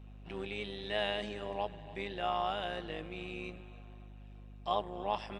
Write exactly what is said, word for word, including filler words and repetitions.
لله رب العالمين الرحمن